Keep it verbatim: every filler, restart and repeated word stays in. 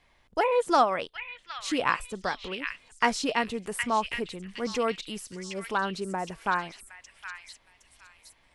"Where is Laurie?" she asked abruptly, as she entered the small kitchen where George Eastman was lounging by the fire.